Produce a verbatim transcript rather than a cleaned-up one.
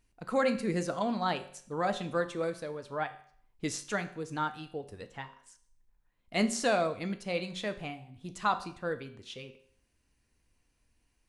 According to his own lights, the Russian virtuoso was right. His strength was not equal to the task. And so, imitating Chopin, he topsy-turvied the shading.